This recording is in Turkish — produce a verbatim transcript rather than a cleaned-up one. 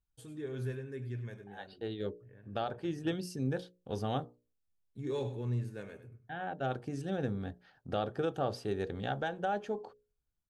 olsun diye özelinde girmedim Ha, yani. şey yok. Yani. Dark'ı izlemişsindir o zaman. Yok, onu izlemedim. Ha, Dark'ı izlemedin mi? Dark'ı da tavsiye ederim. Ya ben daha çok